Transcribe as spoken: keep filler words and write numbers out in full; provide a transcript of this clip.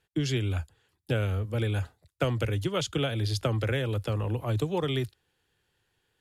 ysillä ää, välillä Tampere-Jyväskylä, eli siis Tampereella. Tämä on ollut Aitovuoren liitto.